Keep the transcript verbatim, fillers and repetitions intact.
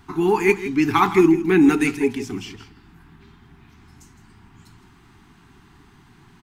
को एक विधा के रूप में न देखने की समस्या।